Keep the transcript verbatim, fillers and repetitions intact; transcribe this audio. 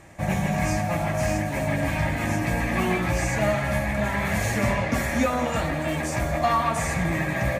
Your legs are smooth.